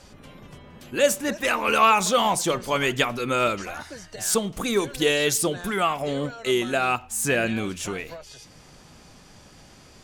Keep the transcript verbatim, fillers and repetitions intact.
Laisse-les perdre leur argent sur le premier garde-meuble. Ils sont pris au piège, sont plus un rond, et là, c'est à nous de jouer.